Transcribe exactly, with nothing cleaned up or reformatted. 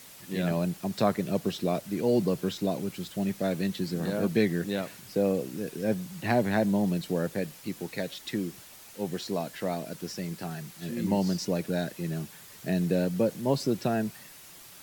You yeah. know, and I'm talking upper slot, the old upper slot, which was twenty-five inches or, yeah. or bigger. Yeah. So I have had moments where I've had people catch two over slot trout at the same time, and, and moments like that, you know. And uh, but most of the time,